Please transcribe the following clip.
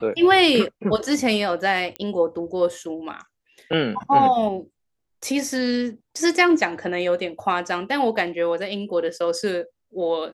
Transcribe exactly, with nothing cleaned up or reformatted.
对，因为我之前也有在英国读过书嘛，嗯，然后其实就是这样讲可能有点夸张，但我感觉我在英国的时候是我